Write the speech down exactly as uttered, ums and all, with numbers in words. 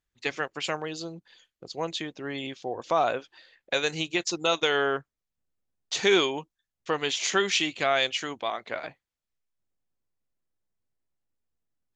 different for some reason. That's one, two, three, four, five. And then he gets another two from his True Shikai and True Bankai.